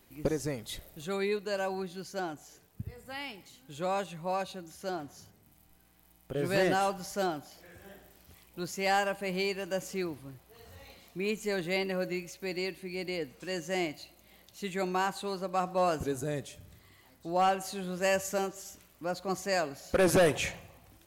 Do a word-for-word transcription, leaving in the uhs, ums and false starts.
Isso. Presente. Joilda Araújo dos Santos. Presente. Jorge Rocha dos Santos. Presente. Juvenal dos Santos. Presente. Luciara Ferreira da Silva. Presente. Mírcia Eugênia Rodrigues Pereira Figueiredo. Presente. Cidiomar Souza Barbosa. Presente. Wallace José Santos Vasconcelos. Presente.